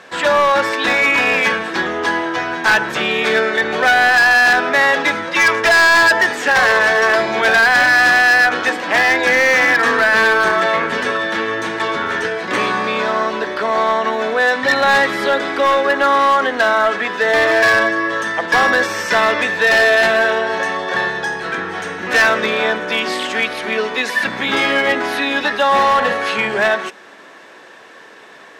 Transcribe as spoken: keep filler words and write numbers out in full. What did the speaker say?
Short sleeve, I deal in rhyme, and if you've got the time, well, I'm just hanging around. Meet me on the corner when the lights are going on, and I'll be there. I promise I'll be there. Down the empty streets we'll disappear into the dawn if you have